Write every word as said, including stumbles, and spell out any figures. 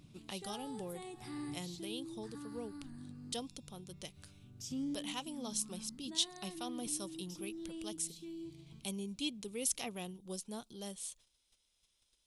I got on board and, laying hold of a rope, jumped upon the deck. But having lost my speech, I found myself in great perplexity, and indeed the risk I ran was not less